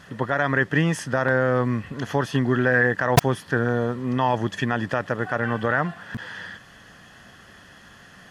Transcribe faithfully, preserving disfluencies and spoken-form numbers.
După care am reprins, dar forcing-urile care au fost nu au avut finalitatea pe care ne-o doream.